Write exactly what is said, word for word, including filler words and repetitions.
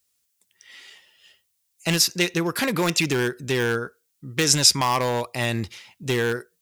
And it's, they, they were kind of going through their, their business model and their